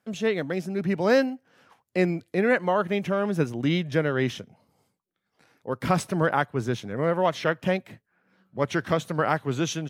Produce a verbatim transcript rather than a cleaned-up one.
some shit. You're going to bring some new people in. In internet marketing terms, as lead generation or customer acquisition. Everyone ever watch Shark Tank? What's your customer acquisition